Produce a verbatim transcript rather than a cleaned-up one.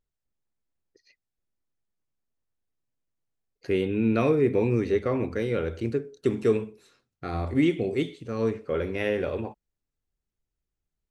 Thì nói với mỗi người sẽ có một cái gọi là kiến thức chung chung, à, biết một ít thôi, gọi là nghe lỡ một